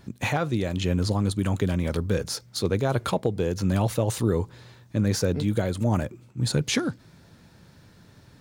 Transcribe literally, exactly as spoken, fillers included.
have the engine as long as we don't get any other bids. So they got a couple bids and they all fell through. And they said, do you guys want it? We said, sure.